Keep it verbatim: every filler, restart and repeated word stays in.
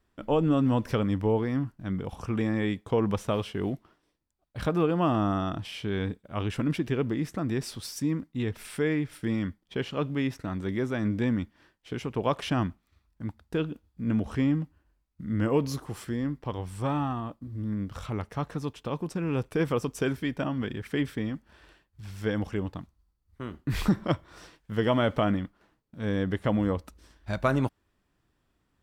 מאוד מאוד מאוד קרניבוריים, הם אוכלי כל בשר שהוא. אחד הדברים הראשונים שתראה באיסלנד, יש סוסים יפהפיים, שיש רק באיסלנד, זה גזע אנדמי, שיש אותו רק שם. הם יותר נמוכים, מאוד זקופים, פרווה חלקה כזאת, שאתה רק רוצה ללטף ולעשות סלפי איתם, יפהפיים, והם אוכלים אותם. וגם היפנים, בכמויות. היפנים